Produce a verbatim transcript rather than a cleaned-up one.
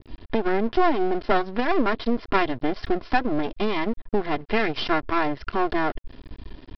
They were enjoying themselves very much in spite of this, when suddenly Anne, who had very sharp eyes, called out,